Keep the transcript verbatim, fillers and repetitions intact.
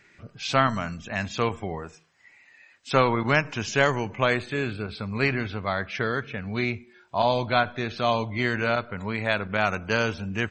sermons and so forth. So we went to several places, uh, some leaders of our church, and we all got this all geared up, and we had about a dozen different